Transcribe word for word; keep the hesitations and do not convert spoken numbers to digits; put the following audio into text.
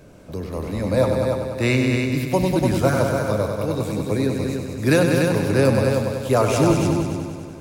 doutor Jorginho Melo tem disponibilizado para todas as empresas grandes programas que ajudam